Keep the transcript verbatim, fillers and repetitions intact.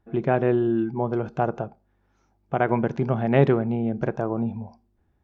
aplicar el modelo startup para convertirnos en héroes ni en protagonismo.